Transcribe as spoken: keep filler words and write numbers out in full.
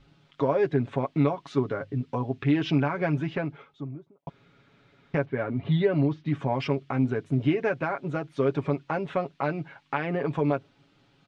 Gold in Fort Knox oder in europäischen Lagern sichern, so müssen auch werden. Hier muss die Forschung ansetzen. Jeder Datensatz sollte von Anfang an eine Information